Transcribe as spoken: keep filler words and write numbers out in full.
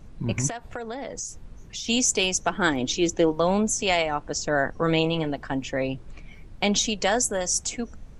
mm-hmm. except for Liz. She stays behind. She's the lone C I A officer remaining in the country. And she does this to